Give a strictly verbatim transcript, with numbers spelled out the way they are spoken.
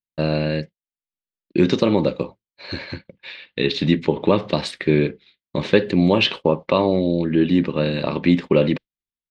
Euh, euh, Totalement d'accord. Et je te dis pourquoi, parce que, en fait, moi, je crois pas en le libre euh, arbitre ou la libre